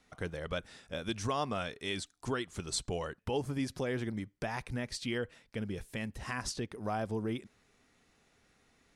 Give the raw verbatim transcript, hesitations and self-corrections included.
there, but uh, the drama is great for the sport. Both of these players are going to be back next year. Going to be a fantastic rivalry.